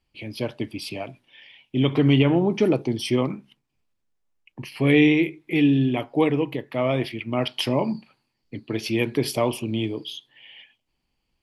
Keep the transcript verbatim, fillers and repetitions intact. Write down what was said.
inteligencia artificial. Y lo que me llamó mucho la atención fue el acuerdo que acaba de firmar Trump, el presidente de Estados Unidos,